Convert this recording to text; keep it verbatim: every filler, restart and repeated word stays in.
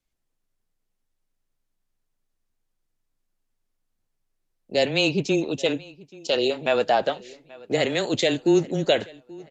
घर में एक ही चीज उछल, चलिए मैं बताता हूँ। घर में उछल कूद तुम कर